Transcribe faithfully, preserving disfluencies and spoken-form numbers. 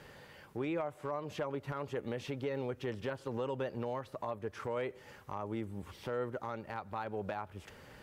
We are from Shelby Township, Michigan, which is just a little bit north of Detroit. Uh, we've served on at Bible Baptist.